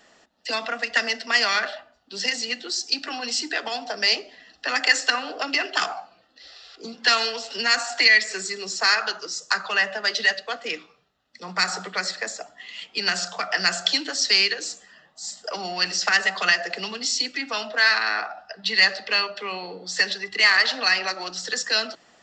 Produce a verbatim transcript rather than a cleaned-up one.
tem um aproveitamento maior dos resíduos e para o município é bom também pela questão ambiental. Então, nas terças e nos sábados, a coleta vai direto para o aterro, não passa por classificação. E nas, nas quintas-feiras, eles fazem a coleta aqui no município e vão pra, direto para o centro de triagem, lá em Lagoa dos Três Cantos.